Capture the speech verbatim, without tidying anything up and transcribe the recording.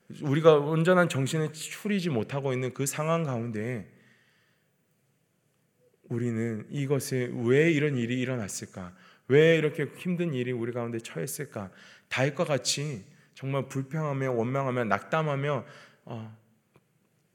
우리가 온전한 정신을 추리지 못하고 있는 그 상황 가운데 우리는 이것에 왜 이런 일이 일어났을까? 왜 이렇게 힘든 일이 우리 가운데 처했을까? 다윗과 같이 정말 불평하며 원망하며 낙담하며 어,